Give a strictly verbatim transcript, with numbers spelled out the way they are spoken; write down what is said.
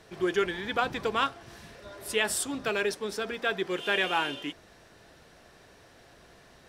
Due giorni di dibattito, ma si è assunta la responsabilità di portare avanti